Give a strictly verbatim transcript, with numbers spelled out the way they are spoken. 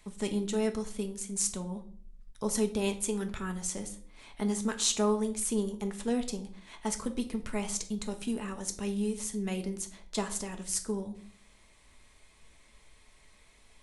of the enjoyable things in store, also dancing on parnassus, and as much strolling, singing and flirting as could be compressed into a few hours by youths and maidens just out of school.